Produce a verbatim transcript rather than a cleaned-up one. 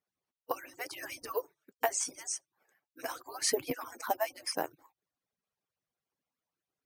Au lever du rideau, assise, Margot se livre à un travail de femme.